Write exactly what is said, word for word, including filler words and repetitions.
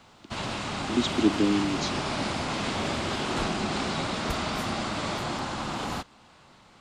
беспреданница.